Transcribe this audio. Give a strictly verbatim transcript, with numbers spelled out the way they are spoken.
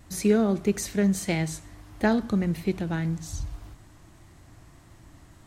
El text francès, tal com hem fet abans.